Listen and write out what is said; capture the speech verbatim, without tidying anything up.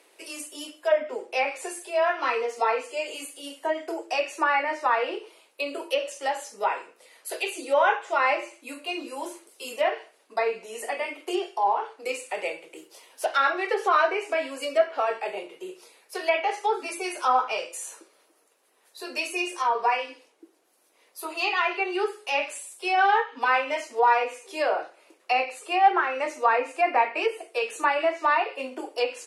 is equal to x square minus y square is equal to x minus y into x plus y. So it's your choice. You can use either by this identity or this identity. So I'm going to solve this by using the third identity. So let us suppose this is our x. So this is our y. So here I can use x square minus y square. X square minus y square, that is x minus y into x